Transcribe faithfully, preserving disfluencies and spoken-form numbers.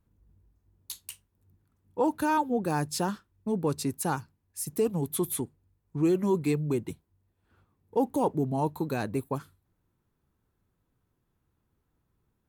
Oke anwụ ga-acha n'ụbọchị taa site n'ụtụtụ ruo n'oge mgbede. Oke okpomọkụ ga-adịkwa.